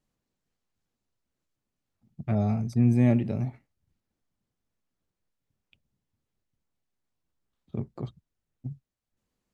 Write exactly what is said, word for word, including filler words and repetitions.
ああ、全然ありだね。そっか。